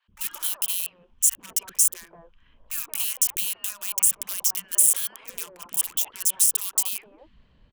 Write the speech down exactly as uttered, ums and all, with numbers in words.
"Good morning," said Monte Cristo. "You appear to be in no way disappointed in the son whom your good fortune has restored to you."